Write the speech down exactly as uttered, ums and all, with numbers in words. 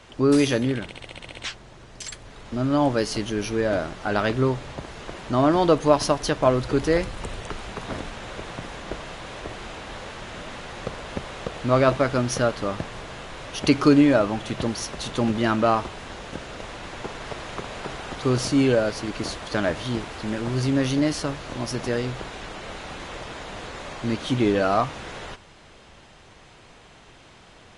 Oui, oui, j'annule. Non, non, on va essayer de jouer à, à la réglo. Normalement, on doit pouvoir sortir par l'autre côté. Me regarde pas comme ça, toi. Je t'ai connu avant que tu tombes, tu tombes bien bas. Toi aussi, là, c'est des questions. Putain, la vie. Vous imaginez ça? Comment c'est terrible. Mais qu'il est là.